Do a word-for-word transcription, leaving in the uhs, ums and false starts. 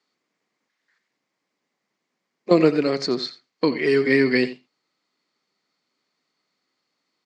No, no es de los Asus. Ok, ok, ok.